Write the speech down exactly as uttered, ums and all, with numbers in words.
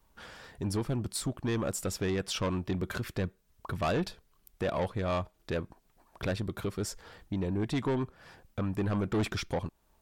insofern Bezug nehmen, als dass wir jetzt schon den Begriff der Gewalt, der auch ja der gleiche Begriff ist wie in der Nötigung, ähm, den haben wir durchgesprochen.